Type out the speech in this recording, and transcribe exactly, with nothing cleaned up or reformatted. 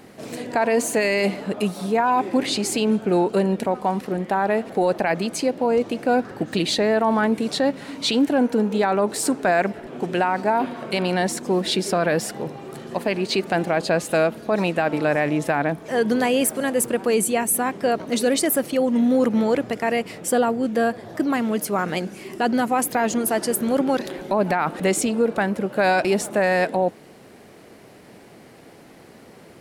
care se ia pur și simplu într-o confruntare cu o tradiție poetică, cu clișee romantice și intră într-un dialog superb cu Blaga, Eminescu și Sorescu. O felicit pentru această formidabilă realizare. Dumneaei spune despre poezia sa că își dorește să fie un murmur pe care să-l audă cât mai mulți oameni. La dumneavoastră a ajuns acest murmur? O, da, desigur, pentru că este o